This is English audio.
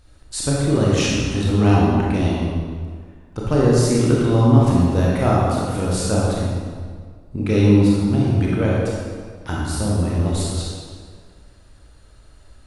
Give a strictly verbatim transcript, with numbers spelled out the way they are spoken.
Speculation is a round game. The players see little or nothing of their cards at first starting. Gains may be great, and so may losses.